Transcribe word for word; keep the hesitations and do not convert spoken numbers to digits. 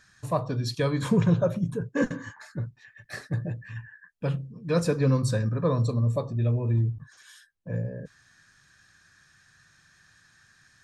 fatte di schiavitù nella vita. Per, grazie a Dio non sempre, però insomma ne ho fatti di lavori... eh,